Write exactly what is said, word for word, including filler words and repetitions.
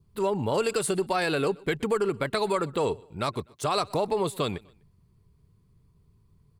ప్రభుత్వం మౌలిక సదుపాయాలలో పెట్టుబడులు పెట్టకపోవడంతో నాకు చాలా కోపమొస్తోంది.